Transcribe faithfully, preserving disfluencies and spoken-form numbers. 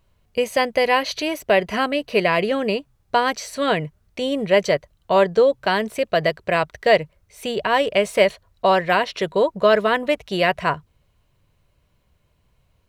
इस अंतर्राष्ट्रीय स्पर्धा में खिलाड़ियों ने पाँच स्वर्ण, तीन रजत और दो कांस्य पदक प्राप्त कर सी आई एस एफ़ और राष्ट्र को गौरवान्वित किया था।